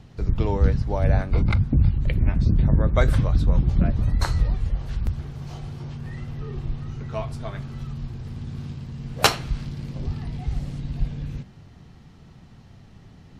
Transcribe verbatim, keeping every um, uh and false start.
with a glorious wide angle. It can actually cover both of us while we play. The cart's coming.